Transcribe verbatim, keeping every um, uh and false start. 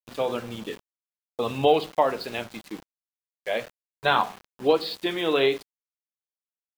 until they're needed. For the most part, it's an empty tube. Okay. Now, what stimulates